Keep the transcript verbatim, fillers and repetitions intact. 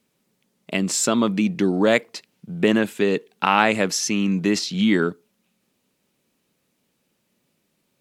and some of the direct benefit I have seen this year